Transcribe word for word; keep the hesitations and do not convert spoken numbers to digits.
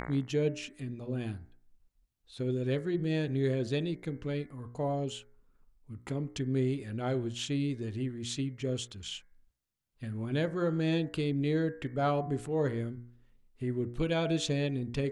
we judge in the land, so that every man who has any complaint or cause would come to me, and I would see that he received justice. And whenever a man came near to bow before him, he would put out his hand and take